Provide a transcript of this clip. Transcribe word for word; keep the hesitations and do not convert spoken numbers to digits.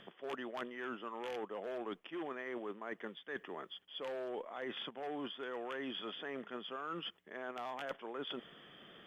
forty-one years in a row to hold a Q and A with my constituents. So I suppose they'll raise the same concerns, and I'll have to listen